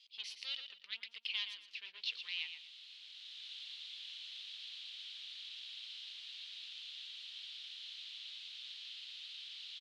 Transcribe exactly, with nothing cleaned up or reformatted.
He stood at the brink of the chasm through which it ran.